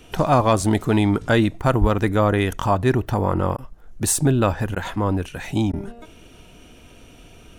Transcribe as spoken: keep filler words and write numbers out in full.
تا آغاز میکنیم ای پروردگار قادر و توانا. بسم الله الرحمن الرحیم.